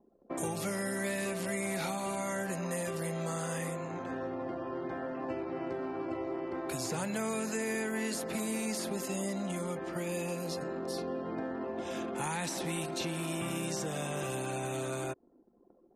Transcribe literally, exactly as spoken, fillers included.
Over every heart and every mind, 'cause I know there is peace within your presence. I speak Jesus.